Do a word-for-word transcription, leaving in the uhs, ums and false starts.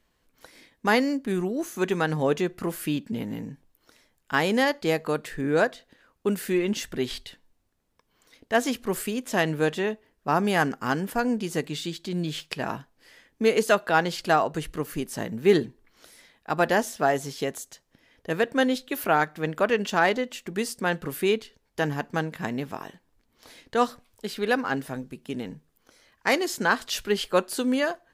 Meinen Beruf würde man heute Prophet nennen. Einer, der Gott hört und für ihn spricht. Dass ich Prophet sein würde, war mir am Anfang dieser Geschichte nicht klar. Mir ist auch gar nicht klar, ob ich Prophet sein will. Aber das weiß ich jetzt. Da wird man nicht gefragt, wenn Gott entscheidet, du bist mein Prophet, dann hat man keine Wahl. Doch ich will am Anfang beginnen. Eines Nachts spricht Gott zu mir